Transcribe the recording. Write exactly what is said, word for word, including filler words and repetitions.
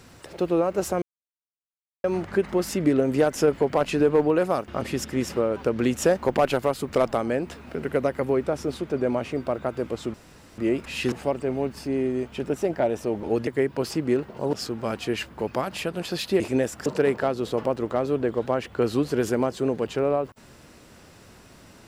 Totodată să am cât posibil în viață copacii de pe bulevard. Am și scris pe tăblițe, copaci aflați sub tratament, pentru că dacă vă uitați, sunt sute de mașini parcate pe sub ei și foarte mulți cetățeni care se odică că e posibil sub acești copaci și atunci să știe. Ihnesc trei cazuri sau patru cazuri de copaci căzuți, rezemați unul pe celălalt.